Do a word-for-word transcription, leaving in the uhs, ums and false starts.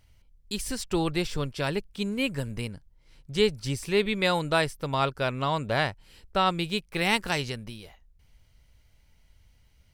इस स्टोरै दे शौचालय किन्ने गंदे न जे जिसलै बी में उं'दा इस्तेमाल करना होंदा ऐ तां मिगी क्रैंह्क आई जंदी ऐ।